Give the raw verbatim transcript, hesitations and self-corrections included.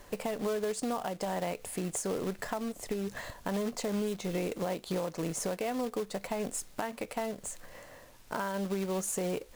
account where there's not a direct feed, so it would come through an intermediary like Yodlee. So again, we'll go to accounts, bank accounts, and we will say